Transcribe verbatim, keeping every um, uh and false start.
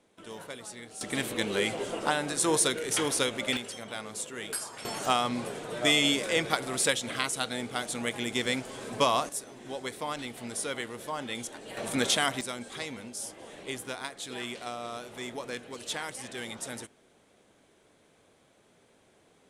Fairly significantly, and it's also it's also beginning to come down on streets. Um, the impact of the recession has had an impact on regular giving, but what we're finding from the survey of findings from the charity's own payments is that actually uh, the what they what the charities are doing in terms of